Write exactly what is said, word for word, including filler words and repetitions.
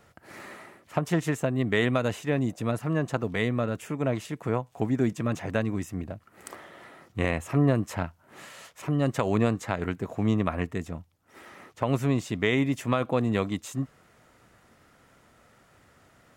삼칠칠사 님 매일마다 시련이 있지만 삼 년 차도 매일마다 출근하기 싫고요. 고비도 있지만 잘 다니고 있습니다. 예, 삼 년 차, 삼 년 차, 오 년 차 이럴 때 고민이 많을 때죠. 정수민 씨 매일이 주말권인 여기 진